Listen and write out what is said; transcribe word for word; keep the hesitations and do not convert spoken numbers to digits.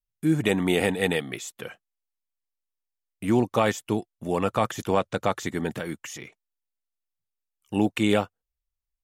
Yhden miehen enemmistö. Julkaistu vuonna kaksituhattakaksikymmentäyksi. Lukija